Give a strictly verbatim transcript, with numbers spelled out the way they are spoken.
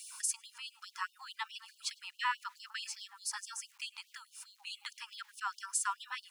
sinh viên mười tháng mười năm hai nghìn không trăm mười ba và quỹ bảy sẽ là một sàn giao dịch tiền điện tử phổ biến được thành lập vào tháng sáu năm hai nghìn